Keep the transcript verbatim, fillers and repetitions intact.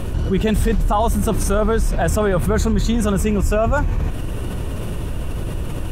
We can fit thousands of servers, uh, sorry, of virtual machines on a single server.